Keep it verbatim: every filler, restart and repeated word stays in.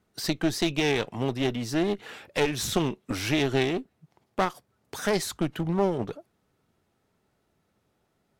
c'est que ces guerres mondialisées, elles sont gérées par presque tout le monde.